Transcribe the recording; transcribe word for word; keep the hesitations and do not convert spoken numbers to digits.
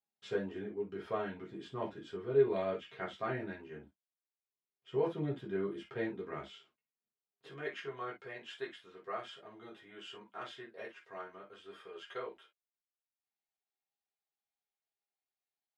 engine it would be fine, but it's not. It's a very large cast iron engine. So what I'm going to do is paint the brass. To make sure my paint sticks to the brass, I'm going to use some acid etch primer as the first coat.